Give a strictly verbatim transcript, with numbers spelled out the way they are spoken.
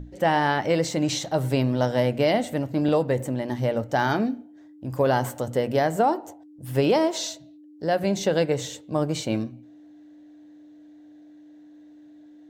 את האלה שנשאבים לרגש ונותנים לו בעצם לנהל אותם עם כל האסטרטגיה הזאת, ויש להבין שרגש מרגישים.